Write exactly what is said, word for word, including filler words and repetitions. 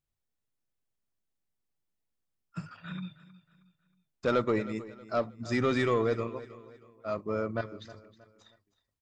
चलो कोई नहीं। अब जीरो जीरो हो गए दोनों। अब मैं पूछता हूँ।